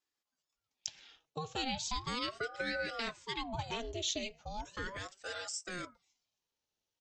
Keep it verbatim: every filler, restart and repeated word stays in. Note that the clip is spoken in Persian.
او فرشتگان فکر را به دفتر بلند شیپور خواهد فرستاد.